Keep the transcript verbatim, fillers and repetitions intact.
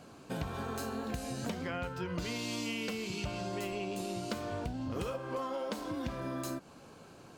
got to meet me up on